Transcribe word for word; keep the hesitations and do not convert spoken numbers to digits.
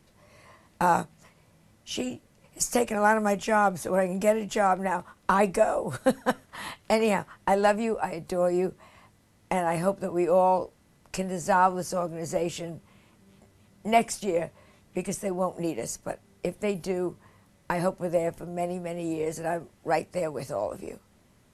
Uh, she has taken a lot of my jobs, so when I can get a job now, I go. Anyhow, I love you, I adore you, and I hope that we all can dissolve this organization next year, because they won't need us. But if they do, I hope we're there for many, many years, and I'm right there with all of you.